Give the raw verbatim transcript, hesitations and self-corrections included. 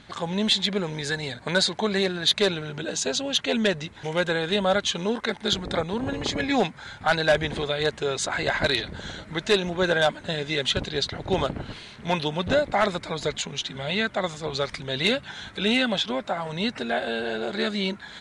قومني مش نجيب لهم ميزانيه، والناس الكل هي الاشكال بالاساس هو اشكال مادي. المبادره هذه ما راتش النور، كانت نجم ترى النور مش من اليوم عندنا لاعبين في وضعيات صحيه حرجه، وبالتالي المبادره اللي عملناها هذه مشات رئاسه الحكومه منذ مده، تعرضت على وزاره الشؤون الاجتماعيه، تعرضت على وزاره الماليه، اللي هي مشروع تعاونيه الرياضيين.